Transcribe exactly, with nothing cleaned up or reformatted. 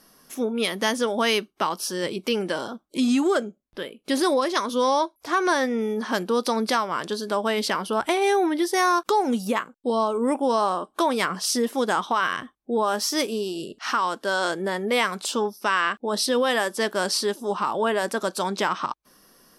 负面，但是我会保持一定的疑问。对，就是我会想说他们很多宗教嘛，就是都会想说诶我们就是要供养，我如果供养师父的话，我是以好的能量出发，我是为了这个师父好，为了这个宗教好，